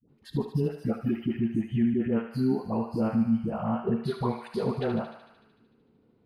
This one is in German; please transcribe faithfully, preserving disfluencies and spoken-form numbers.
Prozess verpflichtete sich Jünger dazu, Aussagen dieser Art in Zukunft zu unterlassen.